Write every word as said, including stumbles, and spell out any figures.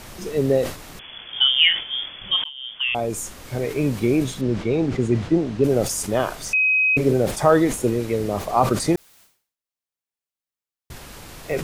and that guys kind of engaged in the game because they didn't get enough snaps. They didn't get enough targets, they didn't get enough opportunities. And